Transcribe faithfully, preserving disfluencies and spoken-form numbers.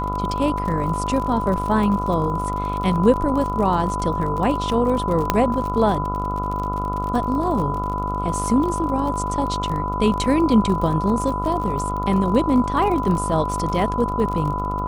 to take her and strip off her fine clothes, and whip her with rods till her white shoulders were red with blood. But lo! As soon as the rods touched her, they turned into bundles of feathers, and the women tired themselves to death with whipping,